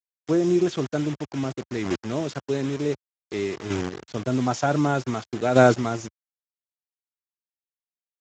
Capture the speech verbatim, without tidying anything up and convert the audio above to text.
pueden irle soltando un poco más de playbook, ¿no? O sea, pueden irle eh, eh, soltando más armas, más jugadas, más